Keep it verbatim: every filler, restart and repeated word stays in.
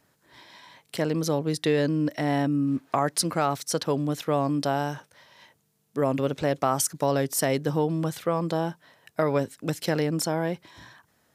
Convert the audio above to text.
Killian was always doing um, arts and crafts at home with Rhonda. Rhonda would have played basketball outside the home with Rhonda, or with, with Killian, sorry.